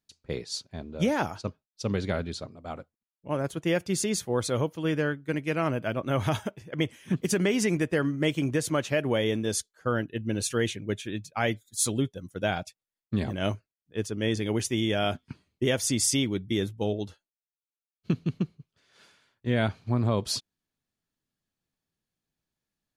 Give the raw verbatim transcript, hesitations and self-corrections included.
pace. And uh, yeah, some, somebody's got to do something about it. Well, that's what the F T C's for. So hopefully they're going to get on it. I don't know how. I mean, it's amazing that they're making this much headway in this current administration, which it, I salute them for that. Yeah. You know, it's amazing. I wish the uh, the F C C would be as bold. Yeah, one hopes.